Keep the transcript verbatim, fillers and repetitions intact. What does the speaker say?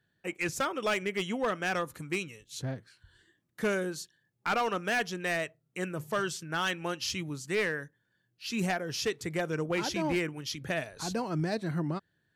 Like, it sounded like, nigga, you were a matter of convenience. Facts. Because I don't imagine that in the first nine months she was there, she had her shit together the way I she did when she passed. I don't imagine her mom.